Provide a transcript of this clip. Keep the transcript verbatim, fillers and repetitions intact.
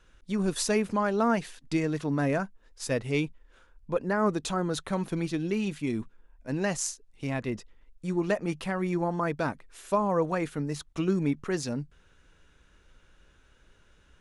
"You have saved my life, dear little Maia," said he, "but now the time has come for me to leave you, unless," he added, "you will let me carry you on my back, far away from this gloomy prison."